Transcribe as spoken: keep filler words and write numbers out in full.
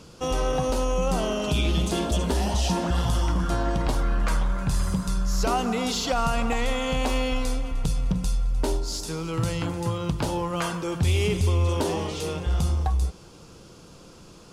Sun is shining, still the rain will pour on the people.